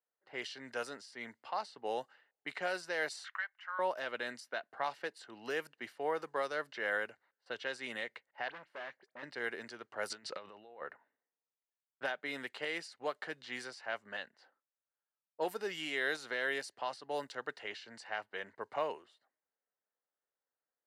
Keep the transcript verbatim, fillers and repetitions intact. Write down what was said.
Interpretation doesn't seem possible because there is scriptural evidence that prophets who lived before the brother of Jared, such as Enoch, had in fact entered into the presence of the Lord. That being the case, what could Jesus have meant? Over the years, various possible interpretations have been proposed.